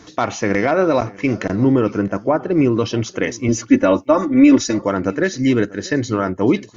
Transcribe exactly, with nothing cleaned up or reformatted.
part segregada de la finca número trenta-quatre mil dos-cents tres, inscrita al tom mil cent quaranta-tres, llibre tres-cents noranta-vuit,